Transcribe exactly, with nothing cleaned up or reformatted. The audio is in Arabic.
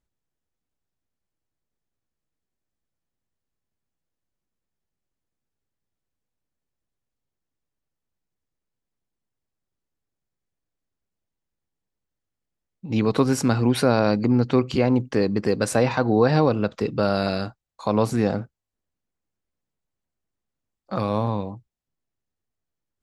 دي بطاطس مهروسة جبنة تركي يعني بت... بتبقى سايحة جواها ولا بتبقى خلاص يعني؟ اه.